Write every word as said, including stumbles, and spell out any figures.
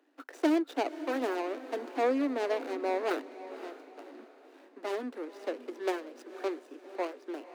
Book Sand chat for an hour and tell your mother I'm all right. Bound to assert his marriage supremacy before his mate.